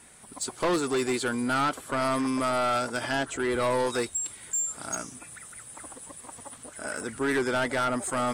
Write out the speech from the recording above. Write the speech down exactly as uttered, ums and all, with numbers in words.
Supposedly these are not from uh, the hatchery at all. They, um, uh, the breeder that I got them from